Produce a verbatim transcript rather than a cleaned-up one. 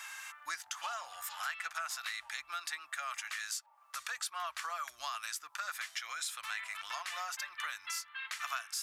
With twelve high-capacity pigmenting cartridges, the Pixma Pro one is the perfect choice for making long-lasting prints of outstanding